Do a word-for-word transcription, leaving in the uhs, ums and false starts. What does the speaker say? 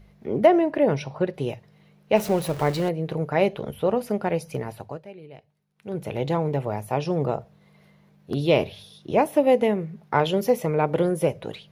Dă-mi un creion și o hârtie. I-a smuls o pagină dintr-un caiet unsuros în care își ținea socotelile. Nu înțelegea unde voia să ajungă. Ieri, ia să vedem, ajunsesem la brânzeturi.